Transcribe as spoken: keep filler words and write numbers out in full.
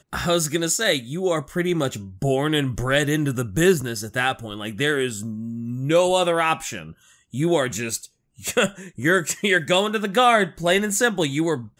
I was gonna say, you are pretty much born and bred into the business at that point. Like, there is no other option. You are just, you're, you're going to the guard, plain and simple. You were